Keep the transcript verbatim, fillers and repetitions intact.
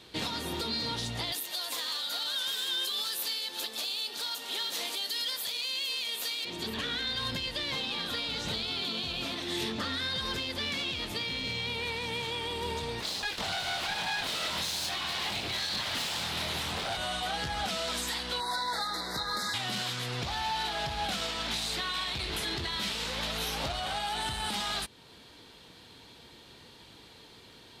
Hoztam most ezt az állat, túl szép, hogy én kapjam egyedül az érzést, az álom idejérzést, én álom idejérzést.